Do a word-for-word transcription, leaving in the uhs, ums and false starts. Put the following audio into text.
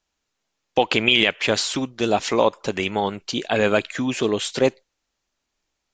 Poche miglia più a sud la flotta dei monti aveva chiuso lo stretto